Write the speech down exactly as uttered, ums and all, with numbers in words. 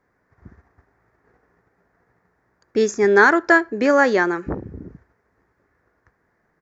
песня наруто балаяна